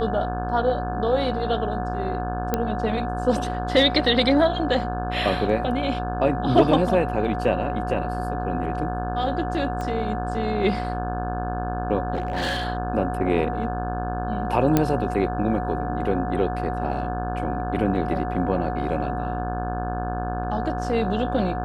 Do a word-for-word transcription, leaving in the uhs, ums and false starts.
또 나 다른 너의 일이라 그런지 들으면 재밌어 재밌게 들리긴 하는데 아, 그래? 아니 아니, 모든 회사에 다 있지 않아? 있지 않았었어? 그런 일도? 아 그치 그치 있지. 그렇고, 어, 난 되게, 이, 음, 다른 회사도 되게 궁금했거든. 이런, 이렇게 다 좀, 이런 일들이 어. 빈번하게 일어나나. 아 그치 무조건